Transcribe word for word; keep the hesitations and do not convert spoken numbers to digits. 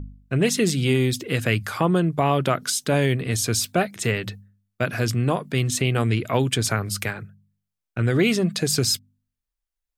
and this is used if a common bile duct stone is suspected but has not been seen on the ultrasound scan. And the reason to suspect